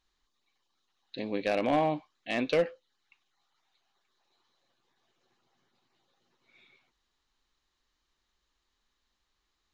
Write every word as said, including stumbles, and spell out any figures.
I think we got them all. Enter.